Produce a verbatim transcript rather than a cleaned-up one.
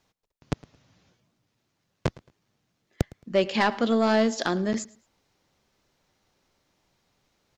They capitalized on this